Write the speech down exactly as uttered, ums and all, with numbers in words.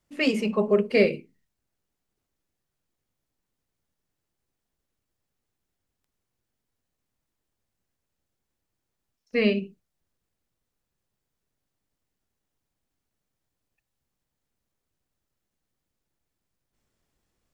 físico, ¿por qué? Sí,